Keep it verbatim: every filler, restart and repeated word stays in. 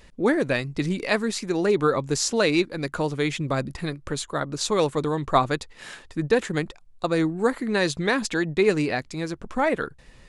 Where, then, did he ever see the labor of the slave and the cultivation by the tenant prescribe the soil for their own profit, to the detriment of a recognized master daily acting as a proprietor?